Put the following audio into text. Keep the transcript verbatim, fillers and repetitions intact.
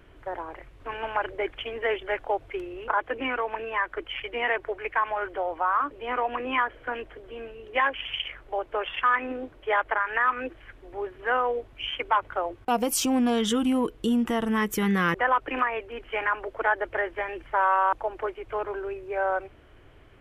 Sunt număr de cincizeci de copii, atât din România cât și din Republica Moldova. Din România sunt din Iași, Botoșani, Piatra Neamț, Buzău și Bacău. Aveți și un juriu internațional. De la prima ediție ne-am bucurat de prezența compozitorului